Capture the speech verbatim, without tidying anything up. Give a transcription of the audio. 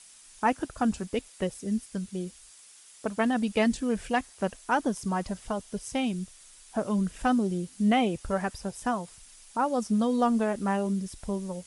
I could contradict this instantly, but when I began to reflect that others might have felt the same, her own family, nay, perhaps herself, I was no longer at my own disposal.